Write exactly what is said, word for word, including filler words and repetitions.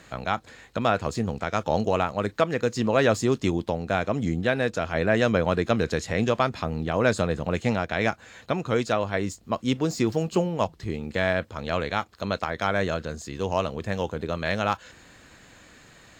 額。咁啊頭先同大家講過啦，我哋今日嘅節目咧有少少調動㗎。咁原因呢就係呢，因為我哋今日就請咗班朋友咧上嚟同我哋傾下偈㗎。咁佢就係墨爾本兆豐中樂團嘅朋友嚟㗎。咁啊大家呢有陣時都可能會聽過佢哋嘅名㗎啦。